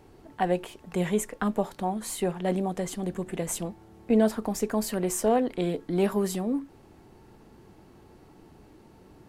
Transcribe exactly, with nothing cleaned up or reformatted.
avec des risques importants sur l'alimentation des populations. Une autre conséquence sur les sols est l'érosion.